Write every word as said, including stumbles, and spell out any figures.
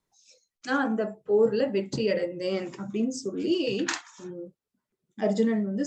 நான் அந்த போர்ல வெற்றி அடைந்தேன் அப்படின்னு சொல்லி அர்ஜுனன் வந்து